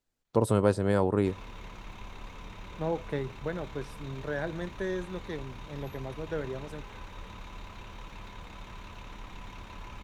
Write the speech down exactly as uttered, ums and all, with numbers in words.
Torso me parece medio aburrido. No, ok, bueno, pues mm, realmente es lo que en lo que más nos deberíamos